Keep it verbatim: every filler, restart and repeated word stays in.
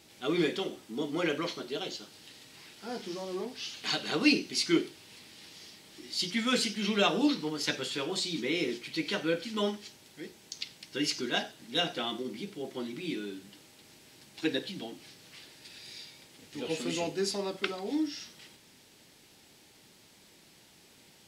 Ah oui, mais attends, moi, moi la blanche m'intéresse. Hein. Ah, toujours la blanche? Ah bah oui, puisque si tu veux, si tu joues la rouge, bon, ça peut se faire aussi, mais tu t'écartes de la petite bande. Oui. Tandis que là, là tu as un bon billet pour reprendre les billes euh, près de la petite bande. Donc en faisant descendre un peu la rouge.